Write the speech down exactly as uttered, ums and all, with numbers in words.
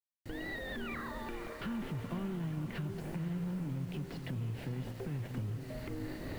Half of all Lion Cubs ever make it to their first birthday.